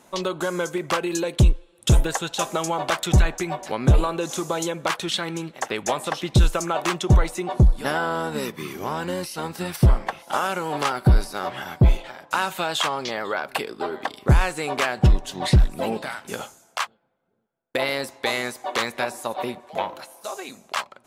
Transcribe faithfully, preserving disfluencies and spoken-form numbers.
On the gram, everybody liking. Just the switch off, now I'm back to typing. One mil on the tube, I am back to shining. They want some features, I'm not into pricing. Now they be wanting something from me. I don't mind cause I'm happy. I fight strong and rap killer B. Rising got you too shining. Yeah. Bands, bands, bands, that's all they want. That's all they want.